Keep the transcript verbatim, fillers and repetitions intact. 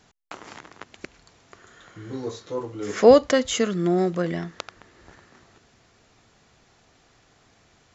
фото чернобыля